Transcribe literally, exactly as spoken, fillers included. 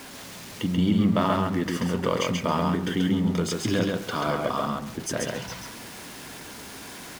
Die Nebenbahn wird von der Deutschen Bahn betrieben und als Illertalbahn bezeichnet.